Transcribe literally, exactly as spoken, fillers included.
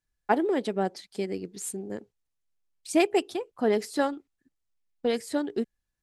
Var mı acaba Türkiye'de gibisinden? Şey peki koleksiyon koleksiyon ürün